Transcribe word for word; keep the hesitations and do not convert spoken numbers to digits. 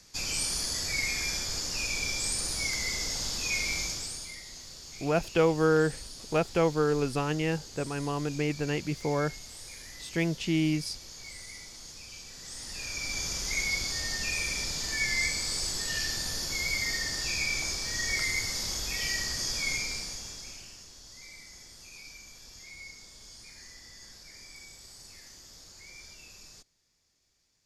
leftover leftover lasagna that my mom had made the night before, string cheese,